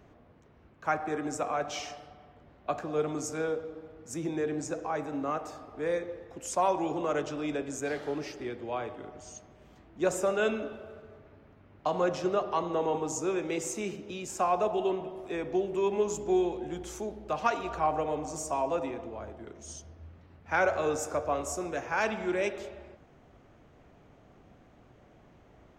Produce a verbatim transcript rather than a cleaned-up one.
Kalplerimizi aç, akıllarımızı, zihinlerimizi aydınlat ve kutsal ruhun aracılığıyla bizlere konuş diye dua ediyoruz. Yasanın amacını anlamamızı ve Mesih İsa'da bulun, e, bulduğumuz bu lütfu daha iyi kavramamızı sağla diye dua ediyoruz. Her ağız kapansın ve her yürek